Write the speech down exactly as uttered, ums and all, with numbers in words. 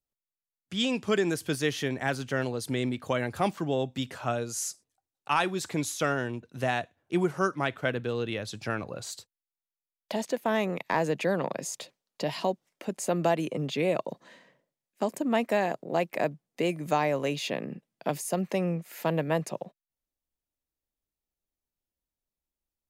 being put in this position as a journalist made me quite uncomfortable because I was concerned that it would hurt my credibility as a journalist. Testifying as a journalist to help put somebody in jail felt to Micah like a big violation of something fundamental.